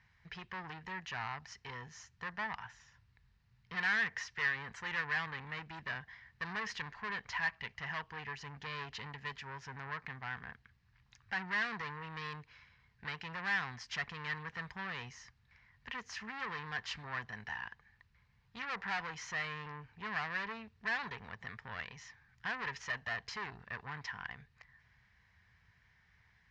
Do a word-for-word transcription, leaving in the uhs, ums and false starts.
people leave their jobs is their boss. In our experience, leader rounding may be the, the most important tactic to help leaders engage individuals in the work environment. By rounding, we mean making the rounds, checking in with employees. But it's really much more than that. You are probably saying you're already rounding with employees. I would have said that too at one time.